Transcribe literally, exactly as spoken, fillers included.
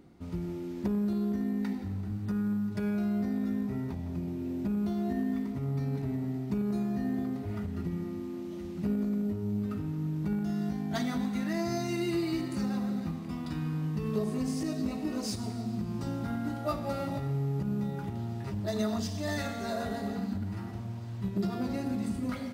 Na minha mão direita tô oferecendo meu coração, muito amor. Na minha mão esquerda um ramalheiro de flores.